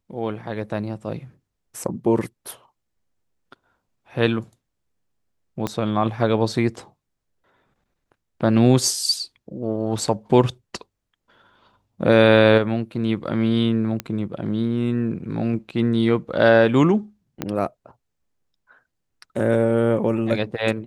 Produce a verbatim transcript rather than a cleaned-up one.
قول حاجة تانية طيب. سبورت. حلو. وصلنا لحاجة بسيطة. فانوس وسبورت. آه ممكن يبقى مين ممكن يبقى مين ممكن يبقى لولو. لا. أه اقول لك. حاجة تاني.